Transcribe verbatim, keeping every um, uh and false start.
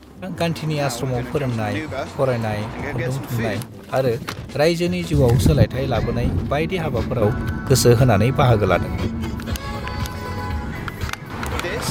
गान्धीनि आश्रमाव फोरोंनाय, फरायनाय, खुन्दुं थुननाय आरो रायजोनि जिउआव सोलायथाय लाबोनाय बायदि हाबाफोराव गोसो होनानै बाहागो लादों।